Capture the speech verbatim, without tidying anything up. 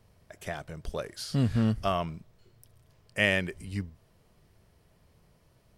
cap in place. Mm-hmm. Um, and you